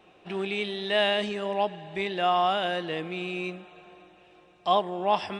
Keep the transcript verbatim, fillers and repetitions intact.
الحمد لله رب العالمين الرحمن